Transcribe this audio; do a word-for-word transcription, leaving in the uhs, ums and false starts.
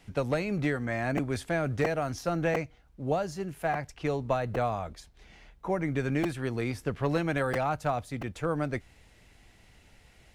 The lame deer man who was found dead on Sunday was in fact killed by dogs. According to the news release, the preliminary autopsy determined the